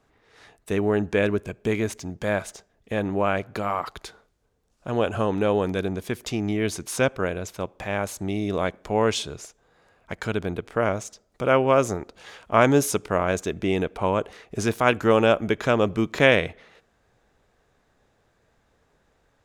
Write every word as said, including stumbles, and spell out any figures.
They were in bed with the biggest and best, N Y gawked. I went home knowing that in the fifteen years that separate us felt past me like Porsche's. I could have been depressed, but I wasn't. I'm as surprised at being a poet as if I'd grown up and become a bouquet.